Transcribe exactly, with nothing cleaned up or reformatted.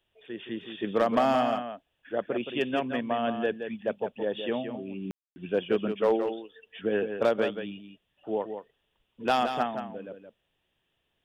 C'est, c'est, c'est vraiment... J'apprécie énormément l'appui de la population et je vous assure d'une chose, je vais travailler pour l'ensemble de la